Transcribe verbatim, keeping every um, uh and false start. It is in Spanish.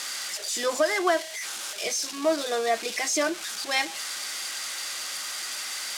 Flujo de web es un módulo de aplicación web